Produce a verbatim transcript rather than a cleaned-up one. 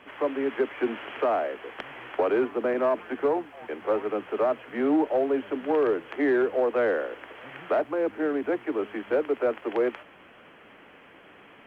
from the Egyptian side. What is the main obstacle? In President Sadat's view, only some words here or there. That may appear ridiculous, he said, but that's the way it's